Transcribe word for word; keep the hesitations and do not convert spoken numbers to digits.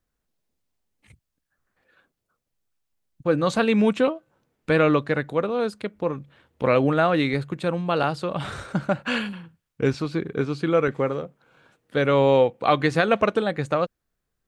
Pues no salí mucho, pero lo que recuerdo es que por, por algún lado llegué a escuchar un balazo. Eso sí, eso sí lo recuerdo. Pero aunque sea en la parte en la que estaba.